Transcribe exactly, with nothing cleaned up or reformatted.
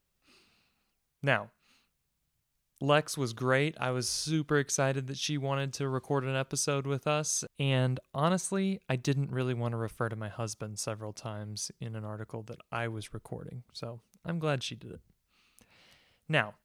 Now, Lex was great. I was super excited that she wanted to record an episode with us. And honestly, I didn't really want to refer to my husband several times in an article that I was recording. So I'm glad she did it. Now,